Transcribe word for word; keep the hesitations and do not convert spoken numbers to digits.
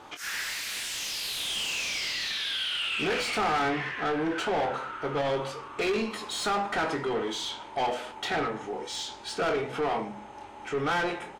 Next time I will talk about eight subcategories of tenor voice, starting from dramatic,